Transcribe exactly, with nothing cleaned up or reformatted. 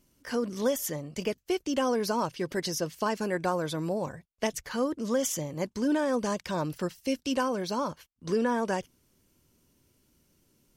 Code LISTEN to get fifty dollars off your purchase of five hundred dollars or more. That's code LISTEN at Blue Nile dot com for fifty dollars off. Blue Nile dot com.